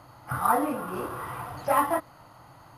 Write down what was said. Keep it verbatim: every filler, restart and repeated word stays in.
காலையிலே